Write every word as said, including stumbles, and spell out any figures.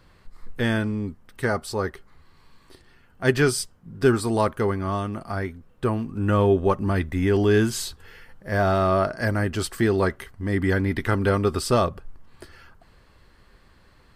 And Cap's like, I just, there's a lot going on. I don't know what my deal is. Uh, and I just feel like maybe I need to come down to the sub.